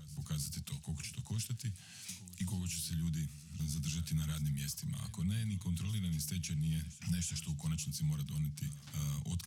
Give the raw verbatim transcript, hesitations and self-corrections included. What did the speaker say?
pokazati to koliko će to koštati i koliko će se ljudi zadržati na radnim mjestima. Ako ne, ni kontrolirani stečaj nije nešto što u konačnici mora donijeti uh,